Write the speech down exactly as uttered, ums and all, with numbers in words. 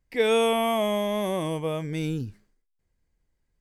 Cover me.